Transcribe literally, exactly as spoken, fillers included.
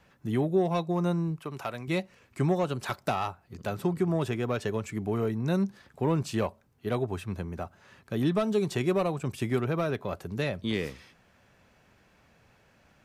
근데 요거하고는 좀 다른 게 규모가 좀 작다. 일단 소규모 재개발, 재건축이 모여있는 그런 지역이라고 보시면 됩니다. 그러니까 일반적인 재개발하고 좀 비교를 해봐야 될 것 같은데 예.